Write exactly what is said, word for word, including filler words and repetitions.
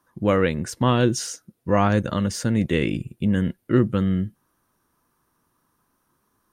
Wearing smiles, ride on a sunny day in an urban